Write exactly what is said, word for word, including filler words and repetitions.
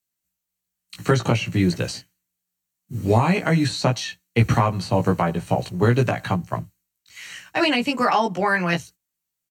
First question for you is this. Why are you such a problem solver by default? Where did that come from? I mean, I think we're all born with